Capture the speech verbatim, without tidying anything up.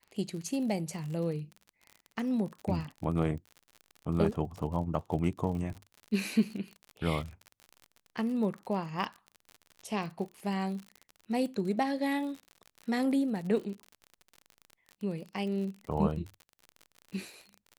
Thì chú chim bèn trả lời: Ăn một Ừ, quả. mọi người mọi người Ừ, thuộc thuộc không đọc cùng với cô nha. Rồi, ăn một quả, trả cục vàng, may túi ba gang, mang đi mà đựng. Người anh rồi